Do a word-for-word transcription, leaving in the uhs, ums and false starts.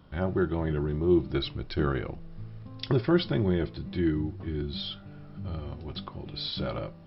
how we're going to remove this material. The first thing we have to do is uh, what's called a setup.